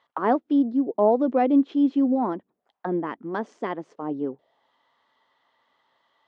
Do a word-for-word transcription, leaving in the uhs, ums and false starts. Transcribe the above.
I'll feed you all the bread and cheese you want, and that must satisfy you."